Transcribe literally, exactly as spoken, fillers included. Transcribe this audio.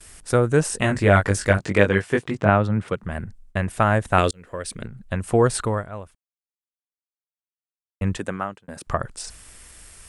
So this Antiochus got together fifty thousand footmen, and five thousand horsemen, and fourscore elephants into the mountainous parts.